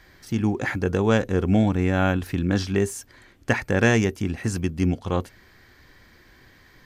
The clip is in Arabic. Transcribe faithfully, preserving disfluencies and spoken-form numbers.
يمثل إحدى دوائر مونريال في المجلس تحت راية الحزب الديمقراطي.